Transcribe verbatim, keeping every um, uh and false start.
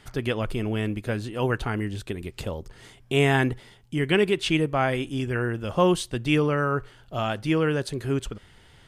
to get lucky and win, because over time you're just going to get killed. And you're going to get cheated by either the host, the dealer, uh, dealer that's in cahoots with.